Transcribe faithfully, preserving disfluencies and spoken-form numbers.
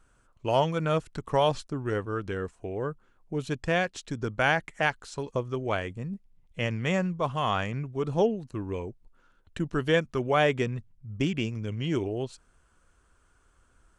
long enough to cross the river, therefore, was attached to the back axle of the wagon, and men behind would hold the rope to prevent the wagon beating the mules.